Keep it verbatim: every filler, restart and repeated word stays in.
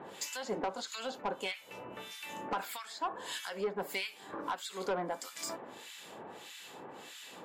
entre altres coses perquè per força havies de fer absolutament de tot.